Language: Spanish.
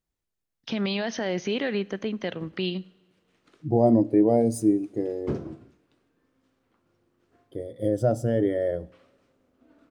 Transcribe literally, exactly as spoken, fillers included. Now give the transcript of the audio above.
¿Qué me ibas a decir? Ahorita te interrumpí. Bueno, te iba a decir que, que esa serie